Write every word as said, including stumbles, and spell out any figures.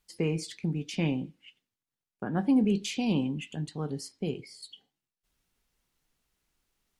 faced can be changed, but nothing can be changed until it is faced.